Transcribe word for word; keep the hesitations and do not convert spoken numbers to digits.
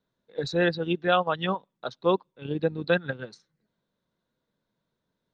Ezer ez egitea baino askok egiten duten legez.